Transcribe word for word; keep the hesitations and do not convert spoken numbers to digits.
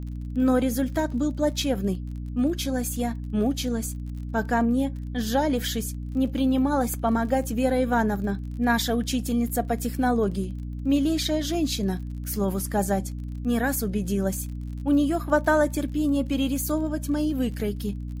Но результат был плачевный. Мучилась я, мучилась, пока мне, сжалившись, не принималась помогать Вера Ивановна, наша учительница по технологии. Милейшая женщина, к слову сказать, не раз убедилась. У нее хватало терпения перерисовывать мои выкройки,